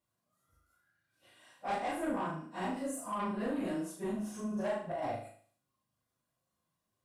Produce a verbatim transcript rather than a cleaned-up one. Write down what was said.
But everyone and his Aunt Lillian's been through that bag.